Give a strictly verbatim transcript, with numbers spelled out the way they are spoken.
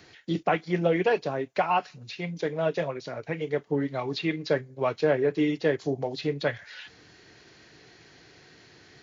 而第二類咧就係家庭簽證啦，即係我哋成日聽見嘅配偶簽證或者係一啲即係父母簽證。